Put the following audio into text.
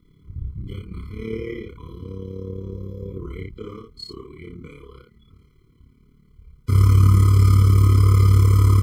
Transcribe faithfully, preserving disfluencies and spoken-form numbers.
Getting hay all raked up so we can bale it.